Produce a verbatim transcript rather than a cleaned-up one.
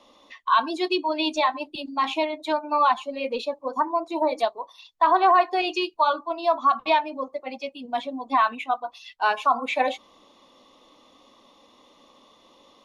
আমি যদি বলি যে আমি তিন মাসের জন্য আসলে দেশের প্রধানমন্ত্রী হয়ে যাব, তাহলে হয়তো এই যে কল্পনীয় ভাবে আমি বলতে পারি যে তিন মাসের মধ্যে আমি সব আহ, সমস্যার